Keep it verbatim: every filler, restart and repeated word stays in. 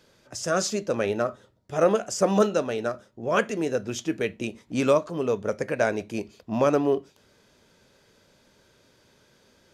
శాశ్వతమైన పరమ సంబంధమైన వాటి మీద దృష్టి పెట్టి ఈ లోకములో బ్రతకడానికి మనము